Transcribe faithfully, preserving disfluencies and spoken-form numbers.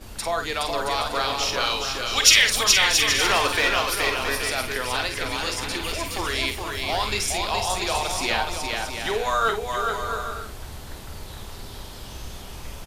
Target on the Rob Brown Show, which is from ninety noon on the fan on the fan of South Carolina. Can be listened to for free on the C on the Odyssey app. Your